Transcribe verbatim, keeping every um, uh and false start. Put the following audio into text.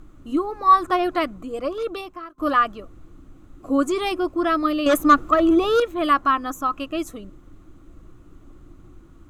यो मल त एउटा धेरै बेकारको लाग्यो। खोजिरहेको कुरा मैले यसमा कहिल्यै फेला पार्न सकेकै छुइनँ।